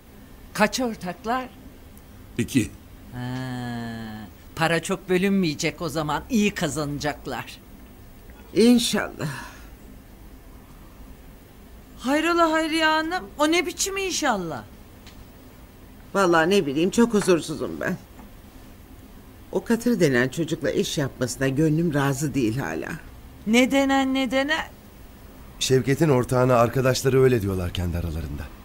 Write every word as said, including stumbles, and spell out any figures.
Kaç ortaklar? İki. Ha, para çok bölünmeyecek o zaman. İyi kazanacaklar. İnşallah. Hayrola Hayriye Hanım? O ne biçim inşallah? Vallahi ne bileyim, çok huzursuzum ben. O Katır denen çocukla iş yapmasına gönlüm razı değil hala. Ne denen ne denen? Şevket'in ortağına arkadaşları öyle diyorlar kendi aralarında.